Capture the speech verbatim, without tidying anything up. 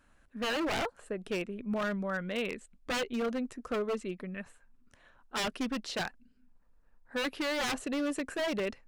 "Very well," said Katy, more and more amazed, but yielding to Clover's eagerness. "I'll keep it shut." Her curiosity was excited,